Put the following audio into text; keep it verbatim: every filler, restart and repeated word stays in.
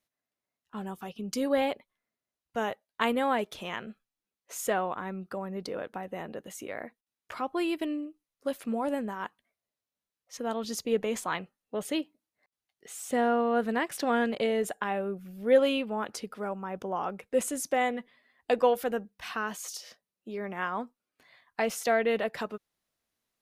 I don't know if I can do it, but I know I can. So I'm going to do it by the end of this year. Probably even lift more than that. So that'll just be a baseline. We'll see. So the next one is I really want to grow my blog. This has been a goal for the past year now. I started a couple of